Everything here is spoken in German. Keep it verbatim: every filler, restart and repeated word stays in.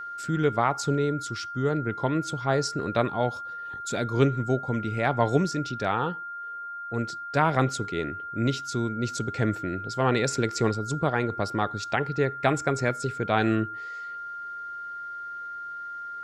Gefühle wahrzunehmen, zu spüren, willkommen zu heißen und dann auch zu ergründen, wo kommen die her, warum sind die da und da ranzugehen, nicht zu, nicht zu bekämpfen. Das war meine erste Lektion, das hat super reingepasst, Markus. Ich danke dir ganz, ganz herzlich für deinen